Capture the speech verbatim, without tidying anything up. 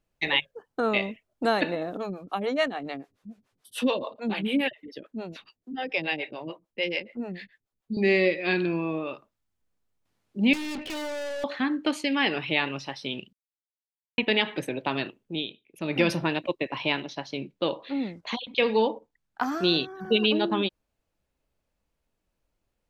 てないって。うん、ないね。うん、ありえないね。そう、あうん。りえないでしょ。うん。そんなわけないと思って、うん。で、あの入居半年前の部屋の写真、サイトにアップするためのに、そのうん。業者さんが撮ってた部屋の写真と、うん。退去後あに確認あ、うん。のために